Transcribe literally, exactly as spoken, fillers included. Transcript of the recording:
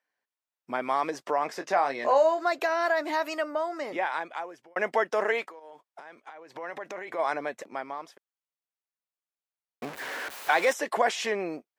My mom is Bronx Italian. Oh my God, I'm having a moment. Yeah, I'm. I was born in Puerto Rico. I'm. I was born in Puerto Rico, and I'm. A, my mom's. I guess the question